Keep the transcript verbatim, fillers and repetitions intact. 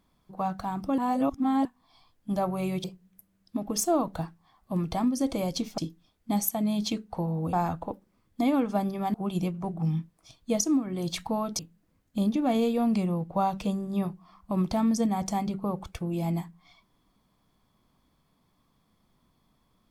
kwaka mpola mala nga bweyokye. Mu kusooka omutambuze teyakifa n'assa n'ekikkoowe ako, naye oluvannyuma n'owulira ebbugumu yasumulula ekikooti. Enjuba yeeyongera okwaka ennyo, omutambuze n'atandika okutuuyana.